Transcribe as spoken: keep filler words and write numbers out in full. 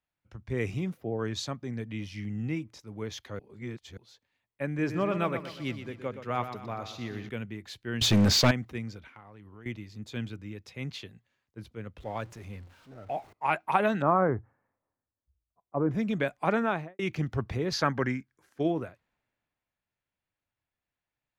prepare him for is something that is unique to the West Coast. And there's, there's not, not another, another kid, kid that got, got drafted, drafted last year who's going to be experiencing the same things that Harley Reid is in terms of the attention that's been applied to him. No. I, I don't know. I've been thinking about, I don't know how you can prepare somebody for that.